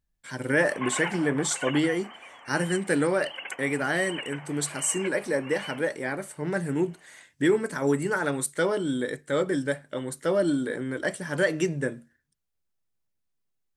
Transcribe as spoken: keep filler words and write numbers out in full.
حراق بشكل مش طبيعي. عارف انت اللي هو، يا جدعان انتوا مش حاسين الاكل قد ايه حراق؟ يعرف هما الهنود بيبقوا متعودين على مستوى ال- التوابل ده، او مستوى ال- ان الاكل حراق جدا.